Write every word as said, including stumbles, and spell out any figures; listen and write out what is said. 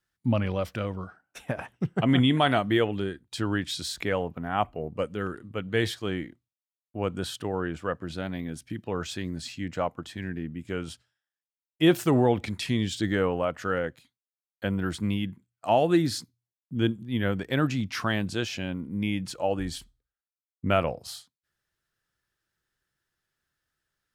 money left over. Yeah. I mean, you might not be able to, to reach the scale of an Apple, but they're, but basically what this story is representing is people are seeing this huge opportunity, because if the world continues to go electric and there's need, all these, the, you know, the energy transition needs all these metals.